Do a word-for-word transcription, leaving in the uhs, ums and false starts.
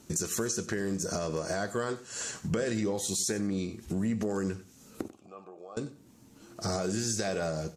It's the first appearance of uh, Acheron, but he also sent me Reborn number one. Uh, this is that uh,